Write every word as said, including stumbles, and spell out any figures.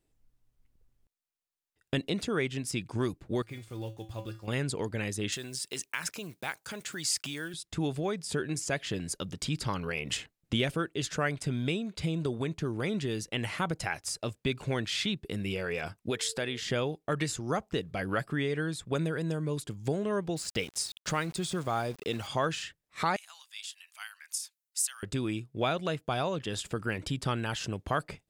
An interagency group working for local public lands organizations is asking backcountry skiers to avoid certain sections of the Teton Range. The effort is trying to maintain the winter ranges and habitats of bighorn sheep in the area, which studies show are disrupted by recreators when they're in their most vulnerable states, trying to survive in harsh, high-elevation environments. Sarah Dewey, wildlife biologist for Grand Teton National Park,